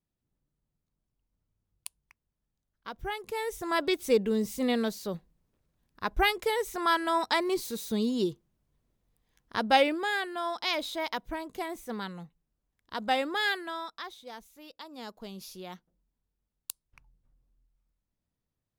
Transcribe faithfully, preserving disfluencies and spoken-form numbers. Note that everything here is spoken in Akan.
Aprankɛnsema bi te dunsini no so. Aprankɛnsema no ani soso yie. Abarimaa no ɛrehwɛ aprankɛnsema no. Abarimaa no ahwe ase anya akwanhyia.